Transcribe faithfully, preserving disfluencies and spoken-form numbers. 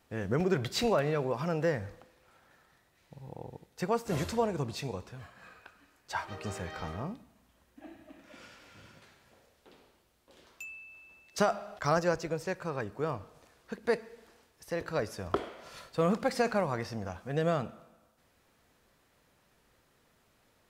예, 멤버들이 미친 거 아니냐고 하는데 어, 제가 봤을 땐 유튜브 하는 게 더 미친 것 같아요. 자, 웃긴 셀카. 자, 강아지가 찍은 셀카가 있고요. 흑백 셀카가 있어요. 저는 흑백 셀카로 가겠습니다. 왜냐면